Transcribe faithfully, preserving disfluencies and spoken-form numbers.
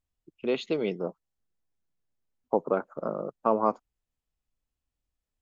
Kireçli miydi o toprak? Aa, tam hat.